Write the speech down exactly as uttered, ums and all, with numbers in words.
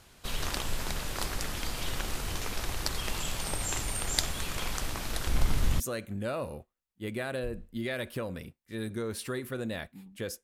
He's like, no, you gotta, you gotta kill me. Go straight for the neck. Just